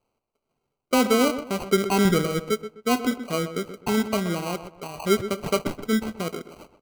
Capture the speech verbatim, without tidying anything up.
The work has been emulated, replicated and enlarged by hosts of subsequent studies.